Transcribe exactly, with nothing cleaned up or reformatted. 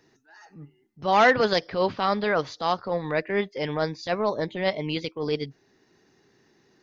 Bard was a co-founder of Stockholm Records and runs several internet and music-related